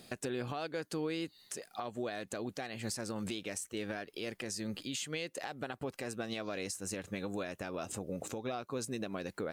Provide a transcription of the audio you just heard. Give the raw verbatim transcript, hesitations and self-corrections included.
hallgatóit, a Vuelta után és a szezon végeztével érkezünk ismét. Ebben a podcastben javarészt azért még a Vueltával fogunk foglalkozni, de majd a következő